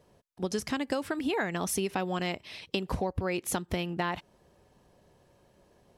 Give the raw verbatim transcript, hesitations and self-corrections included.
we'll just kind of go from here, and I'll see if I want to incorporate something that